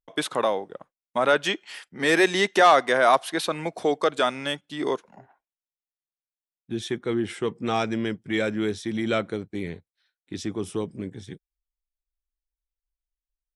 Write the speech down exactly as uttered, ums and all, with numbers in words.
वापिस खड़ा हो गया। महाराज जी मेरे लिए क्या आ गया है, आपके सन्मुख होकर जानने की। और जैसे कभी स्वप्न आदि में प्रिया जो ऐसी लीला करती है, किसी को स्वप्न, किसी